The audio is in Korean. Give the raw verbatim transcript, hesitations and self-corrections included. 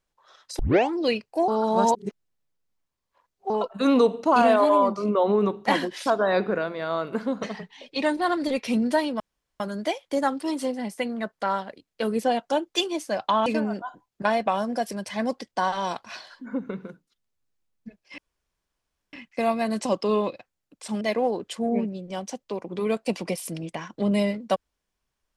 소원도 있고 어, 맞습니다. 어, 눈 이런 높아요. 눈 사람들 너무 높아. 못 찾아요, 그러면. 이런 사람들이 굉장히 많은데 내 남편이 제일 잘생겼다. 여기서 약간 띵 했어요. '아 지금 이상하다. 나의 마음가짐은 잘못됐다.' 그러면은 저도 정대로 네. 좋은 인연 찾도록 노력해 보겠습니다. 오늘 너